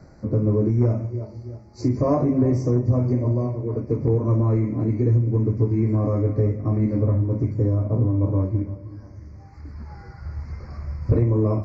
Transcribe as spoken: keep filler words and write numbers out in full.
പെട്ടെന്ന് വലിയ ശിഫാഇന്റെ സൗഭാഗ്യം അല്ലാഹു കൊടുത്ത് പൂർണ്ണമായും അനുഗ്രഹം കൊണ്ട് പൊതിയുമാറാകട്ടെ. ആമീൻ ബിറഹ്മതിക യാ അർഹമർ റഹീം. പ്രിയമുള്ള